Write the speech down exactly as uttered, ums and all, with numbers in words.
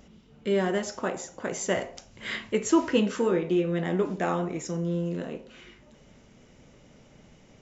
yeah, that's quite quite sad. It's so painful already when I look down it's only like